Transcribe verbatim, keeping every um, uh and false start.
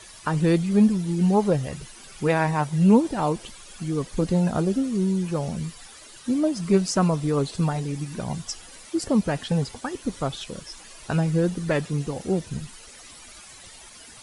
I heard you in the room overhead, where I have no doubt you were putting a little rouge on. You must give some of yours to my Lady Gaunt, whose complexion is quite preposterous, and I heard the bedroom door open.